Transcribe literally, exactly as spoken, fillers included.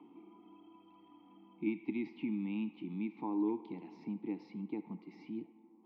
E tristemente me falou que era sempre assim que acontecia.